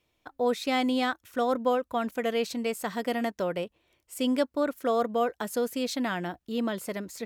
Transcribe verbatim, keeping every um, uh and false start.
Oceania floorball കോൺഫെഡറേഷന്റെ സഹകരണത്തോടെ Singapore floorball അസോസിയേഷനാണ് ഈ മത്സരം സൃഷ്ടിച്ചത്.